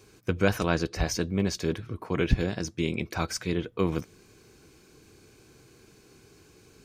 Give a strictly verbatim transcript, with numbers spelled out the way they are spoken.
The breathalyzer test administered recorded her as being intoxicated over the